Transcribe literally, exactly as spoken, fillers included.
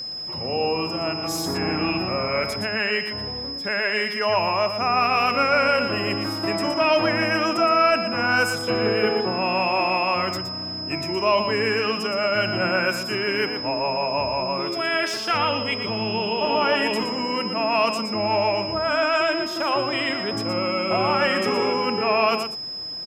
Cold and silver take, take your family, into the wilderness depart, into the wilderness depart. Where shall we go? I do not know. When shall we return? I do not